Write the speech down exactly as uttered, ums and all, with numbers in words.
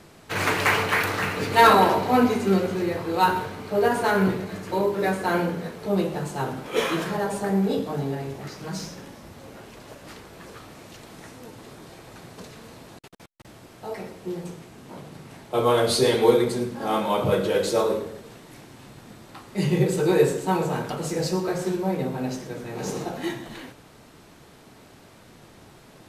なお本日の通訳は戸田さん、大倉さん、富田さん、井原さんにお願いいたします。 Okay. Hi, my name's Sam Worthington. Um, I play Jake Sully. そうです。サムさん、私が紹介する前にお話してくださいました。